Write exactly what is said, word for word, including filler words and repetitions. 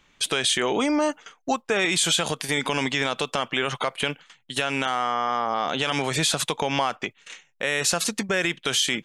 στο ες ι ο είμαι, ούτε ίσως έχω την οικονομική δυνατότητα να πληρώσω κάποιον για να, για να με βοηθήσει σε αυτό το κομμάτι. Ε, σε αυτή την περίπτωση